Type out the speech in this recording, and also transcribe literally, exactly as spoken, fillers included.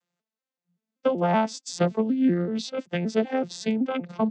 The last several years of things that have seemed uncomfortable